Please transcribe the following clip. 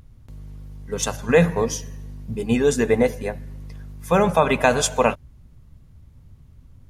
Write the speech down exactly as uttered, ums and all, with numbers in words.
Los azulejos, venidos de Venecia, fueron fabricados por